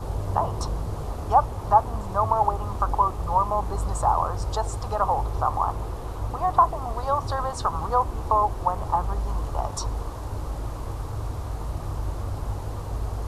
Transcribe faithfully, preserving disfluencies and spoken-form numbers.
Night. Yep, that means no more waiting for, quote, normal business hours just to get a hold of someone. We are talking real service from real people whenever you need it.